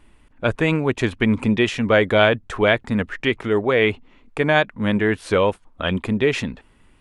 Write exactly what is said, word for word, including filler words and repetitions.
A thing which has been conditioned by God to act in a particular way cannot render itself unconditioned.